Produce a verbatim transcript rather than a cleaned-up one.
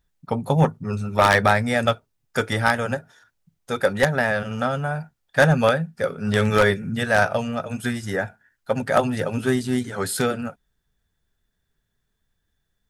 cũng có một vài bài nghe nó cực kỳ hay luôn đấy. Tôi cảm giác là nó nó khá là mới, kiểu nhiều người như là ông ông Duy gì à, có một cái ông gì ông Duy Duy gì hồi xưa nữa.